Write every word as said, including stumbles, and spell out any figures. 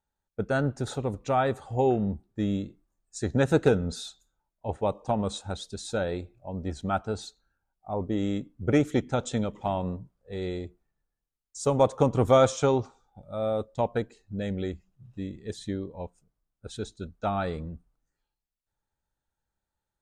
But then to sort of drive home the significance of what Thomas has to say on these matters, I'll be briefly touching upon a somewhat controversial uh, topic, namely the issue of assisted dying.